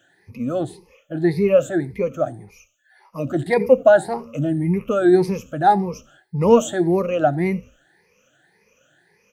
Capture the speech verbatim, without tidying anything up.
veintidós, es decir, hace veintiocho años. Aunque el tiempo pasa, en el minuto de Dios esperamos, no se borre el amén.